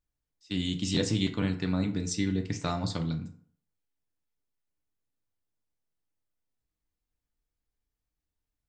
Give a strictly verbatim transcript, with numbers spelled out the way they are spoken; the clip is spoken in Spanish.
Si quisiera seguir con el tema de Invencible que estábamos hablando.